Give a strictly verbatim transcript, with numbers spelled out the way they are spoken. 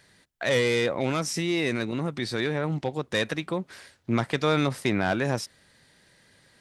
Eh, aún así, en algunos episodios era un poco tétrico, más que todo en los finales.